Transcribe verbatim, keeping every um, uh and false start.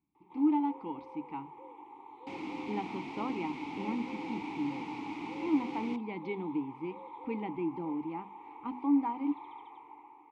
Dura la Corsica. La sua storia è antichissima. È una famiglia genovese, quella dei Doria, a fondare il